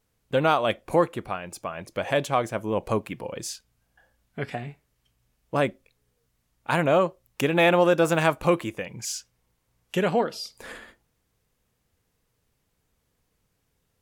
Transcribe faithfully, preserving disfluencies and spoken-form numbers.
They're not like porcupine spines, but hedgehogs have little pokey boys. Okay. Like, I don't know. Get an animal that doesn't have pokey things. Get a horse.